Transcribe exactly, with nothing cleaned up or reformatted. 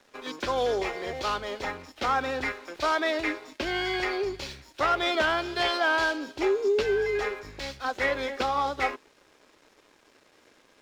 Totally famine, famine, famine, mm, famine on the land. Ooh, I said because of